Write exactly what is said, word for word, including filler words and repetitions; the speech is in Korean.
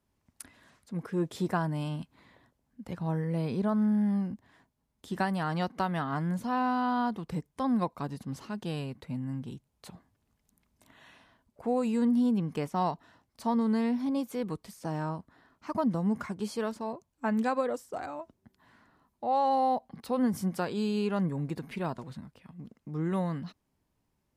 좀 그 기간에 내가 원래 이런 기간이 아니었다면 안 사도 됐던 것까지 좀 사게 되는 게 있죠. 고윤희님께서 전 오늘 해니지 못했어요. 학원 너무 가기 싫어서 안 가버렸어요. 어, 저는 진짜 이런 용기도 필요하다고 생각해요. 물론